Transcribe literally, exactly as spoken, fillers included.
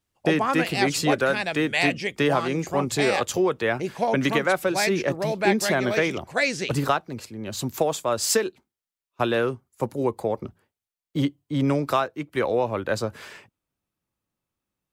Det, det kan vi ikke sige, der, det, det, det har vi ingen grund til at tro, at det er. Men vi kan i hvert fald se, at de interne regler og de retningslinjer, som forsvaret selv har lavet for brug af kortene, i, i nogen grad ikke bliver overholdt. Altså,